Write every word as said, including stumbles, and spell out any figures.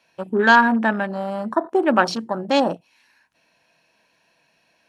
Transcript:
골라야 한다면은 커피를 마실 건데